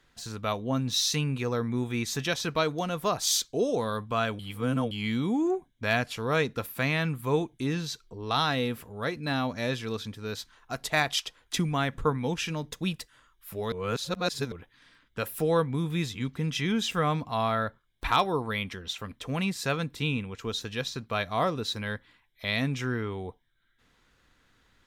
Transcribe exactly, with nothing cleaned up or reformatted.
This is about one singular movie suggested by one of us, or by even you? That's right, the fan vote is live right now as you're listening to this, attached to my promotional tweet for this episode. The four movies you can choose from are Power Rangers from twenty seventeen, which was suggested by our listener, Andrew.